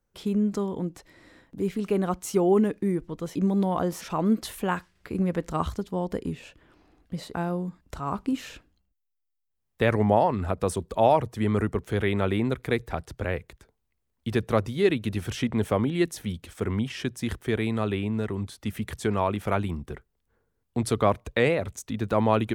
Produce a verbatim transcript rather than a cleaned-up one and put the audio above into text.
Kinder und wie viele Generationen über das immer noch als Schandfleck irgendwie betrachtet worden ist, ist auch tragisch. Der Roman hat also die Art, wie man über Verena Lehner geredet hat, geprägt. In der Tradierung in die verschiedenen Familienzweige vermischen sich Verena Lehner und die fiktionale Frau Linder. Und sogar die Ärzte in der damaligen